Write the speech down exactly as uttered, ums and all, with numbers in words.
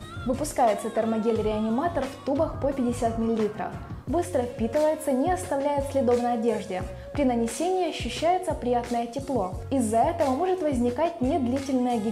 Выпускается термогель-реаниматор в тубах по пятьдесят миллилитров. Быстро впитывается, не оставляет следов на одежде. При нанесении ощущается приятное тепло. Из-за этого может возникать недлительная гипертония.